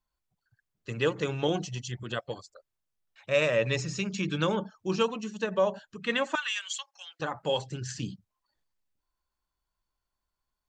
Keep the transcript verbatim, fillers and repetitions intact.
Entendeu? Tem um monte de tipo de aposta. É, nesse sentido, não o jogo de futebol, porque nem eu falei, eu não sou contra a aposta em si.